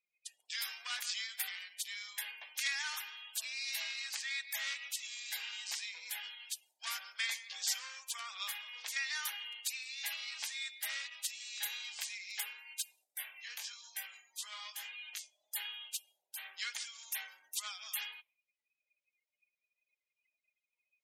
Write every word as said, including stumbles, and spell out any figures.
Do what you can do. Yeah, easy, take it easy. What make you so rough? Yeah, easy, take it easy. You're too rough. You're too rough.